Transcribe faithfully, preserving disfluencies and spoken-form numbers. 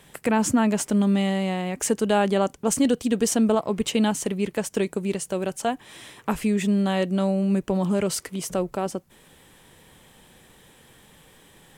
krásná gastronomie je, jak se to dá dělat. Vlastně do té doby jsem byla obyčejná servírka z trojkový restaurace a Fusion najednou mi pomohl rozkvíst a ukázat.